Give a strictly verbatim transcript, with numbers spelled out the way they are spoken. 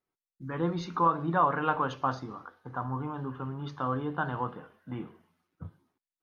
Berebizikoak dira horrelako espazioak, eta mugimendu feminista horietan egotea, dio.